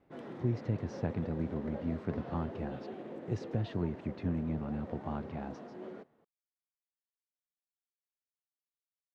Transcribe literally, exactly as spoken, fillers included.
Please take a second to leave a review for the podcast, especially if you're tuning in on Apple Podcasts.